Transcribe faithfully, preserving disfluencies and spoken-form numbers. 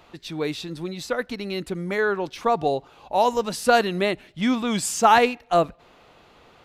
situations, when you start getting into marital trouble, all of a sudden, man, you lose sight of